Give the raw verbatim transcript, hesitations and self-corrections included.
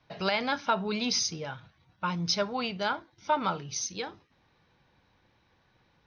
Plena fa bullícia, panxa buida fa malícia.